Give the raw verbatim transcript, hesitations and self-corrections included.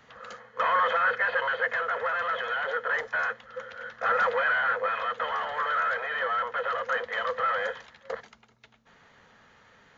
No, no sabes qué, se me hace que anda fuera de la ciudad hace treinta. Anda fuera, al rato va a volver a venir y va a empezar a taitear otra vez.